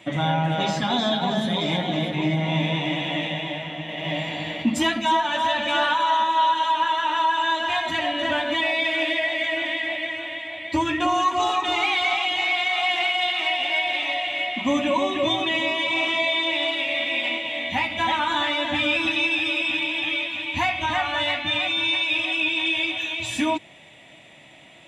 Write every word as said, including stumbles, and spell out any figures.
बादशाह हुसैन जगह जगह के जल बगे तू लोगों में गुरूब में है गायबी है गायबी।